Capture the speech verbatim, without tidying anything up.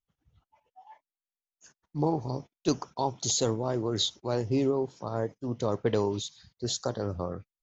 "Mohawk" took off the survivors while "Hero" fired two torpedoes to scuttle her.